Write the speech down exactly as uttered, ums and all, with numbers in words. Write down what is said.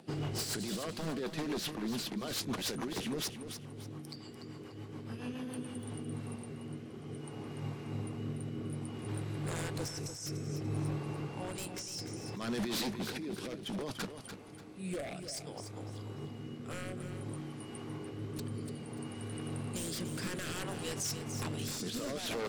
Für die Wartung der Telescreens die meisten ich muss. Das ist Onyx. Meine Visiten vier Grad zu Bord. Ja, ist in Ordnung. Ähm. Nee, ich habe keine Ahnung jetzt, jetzt aber ich. Mister Oswald,